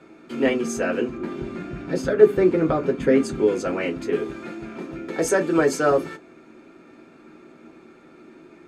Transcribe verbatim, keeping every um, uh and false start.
ninety-seven, I started thinking about the trade schools I went to. I said to myself,